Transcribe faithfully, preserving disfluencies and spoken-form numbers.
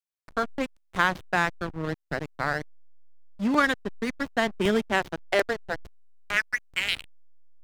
perfect cashback rewards credit card. You earn up to three percent daily cash on every purchase every day.